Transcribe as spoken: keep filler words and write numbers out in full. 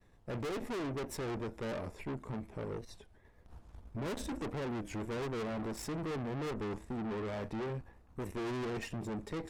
And therefore we would say that they are through composed. Most of the preludes revolve around a single memorable theme or idea, with variations in text